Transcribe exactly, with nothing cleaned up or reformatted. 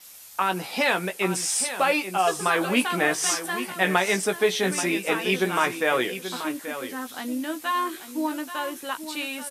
on him in spite of my weakness and my insufficiency and even my failures. Could have another one of those latches.